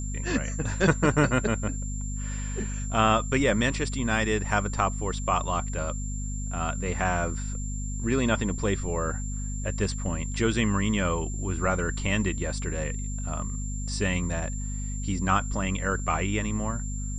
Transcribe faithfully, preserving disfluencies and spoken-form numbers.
right. uh, but yeah, Manchester United have a top four spot locked up. Uh, they have really nothing to play for at this point. Jose Mourinho was rather candid yesterday, um, saying that he's not playing Eric Bailly anymore,